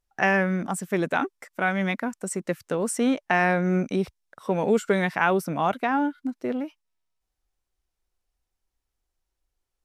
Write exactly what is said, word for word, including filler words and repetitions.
Ähm, also vielen Dank. Ich freue mich mega, dass ich hier sein darf. Ähm, ich komme ursprünglich auch aus dem Aargau natürlich.